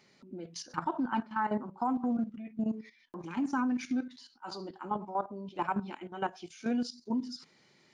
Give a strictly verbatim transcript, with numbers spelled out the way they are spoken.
mit Karottenanteilen und Kornblumenblüten und Leinsamen schmückt. Also mit anderen Worten, wir haben hier ein relativ schönes, buntes